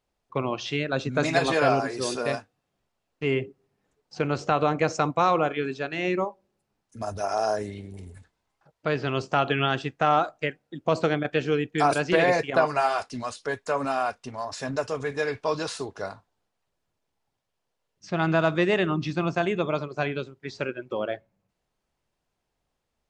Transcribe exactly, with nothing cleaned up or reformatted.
Conosci? La città si Minas chiama Belo Gerais, eh. Horizonte. Sì, sono stato anche a San Paolo, a Rio de Janeiro. Ma dai. Poi sono stato in una città che il posto che mi è piaciuto di più in Brasile, che si Aspetta chiama... un attimo, aspetta un attimo. Sei andato a vedere il Pau di Assuca? Sono andato a vedere, non ci sono salito, però sono salito sul Cristo Redentore.